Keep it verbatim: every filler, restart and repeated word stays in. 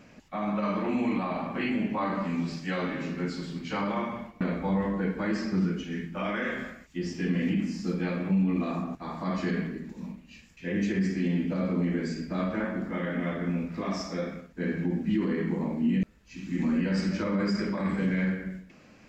Am dat drumul la primul parc industrial din județul Suceava, de aproape paisprezece hectare, este menit să dea drumul la afaceri economice. Și aici este invitată universitatea, cu care noi avem un cluster pentru bioeconomie și Primăria Suceava este partener.